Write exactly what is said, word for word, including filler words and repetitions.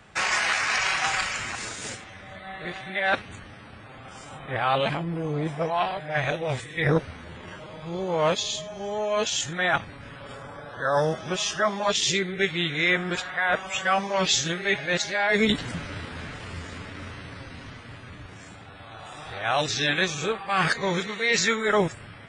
Ja, alhamdulillah, heel veel. Bos, bos, meer. Ja, beschamos in begin, beschamos in begin. Ja, als er is, mag ik ook weer zo weer op.